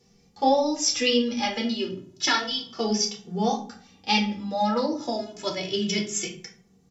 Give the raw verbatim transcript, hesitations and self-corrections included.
Coldstream Avenue, Changi Coast Walk and Moral Home for the Aged Sick.